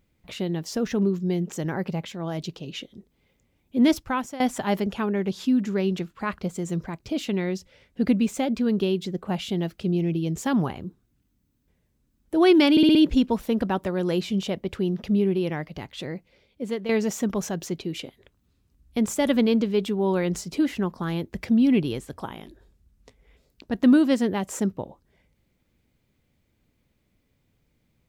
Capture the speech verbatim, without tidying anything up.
of social movements and architectural education. In this process, I've encountered a huge range of practices and practitioners who could be said to engage the question of community in some way. The way many people think about the relationship between community and architecture is that there's a simple substitution. Instead of an individual or institutional client, the community is the client. But the move isn't that simple.